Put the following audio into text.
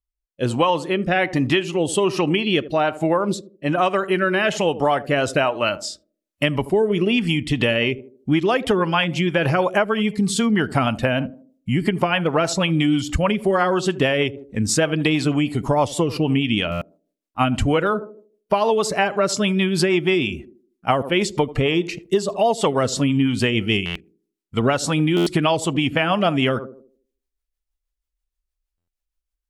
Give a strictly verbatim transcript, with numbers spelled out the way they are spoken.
as well as impact in digital social media platforms and other international broadcast outlets. And before we leave you today, we'd like to remind you that however you consume your content, you can find the wrestling news twenty-four hours a day and seven days a week across social media. On Twitter, follow us at Wrestling News A V. Our Facebook page is also Wrestling News A V. The Wrestling News can also be found on the